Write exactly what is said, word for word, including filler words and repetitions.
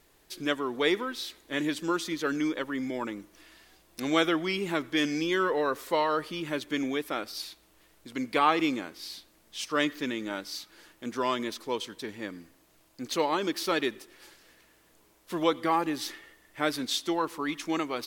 never wavers, and his mercies are new every morning. And whether we have been near or far, he has been with us. He's been guiding us, strengthening us, and drawing us closer to him. And so I'm excited for what God is, has in store for each one of us